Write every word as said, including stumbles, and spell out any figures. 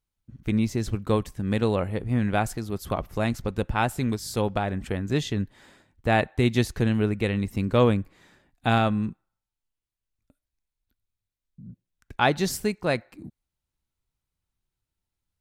Vinicius would go to the middle, or him and Vasquez would swap flanks, but the passing was so bad in transition that they just couldn't really get anything going. Um, I just think like